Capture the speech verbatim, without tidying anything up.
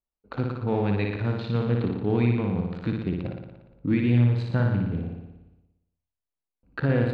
各方面で監視の目と包囲網を作っていたウィリアム・スタンリーである。彼は